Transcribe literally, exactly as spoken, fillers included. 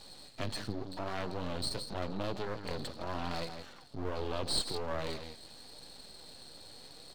and who I was, that my mother and I were a love story.